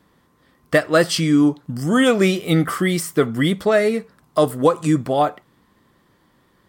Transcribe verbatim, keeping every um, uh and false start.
that lets you really increase the replay of what you bought.